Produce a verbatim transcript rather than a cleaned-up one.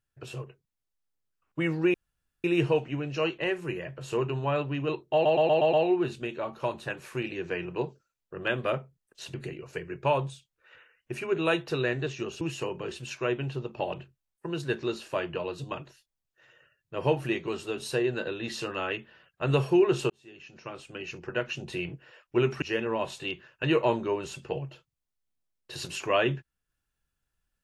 episode. We really hope you enjoy every episode, and while we will always make our content freely available, remember, so you get your favourite pods. If you would like to lend us your do so by subscribing to the pod from as little as five dollars a month. Now, hopefully it goes without saying that Elisa and I and the whole Association Transformation production team will appreciate your generosity and your ongoing support. To subscribe,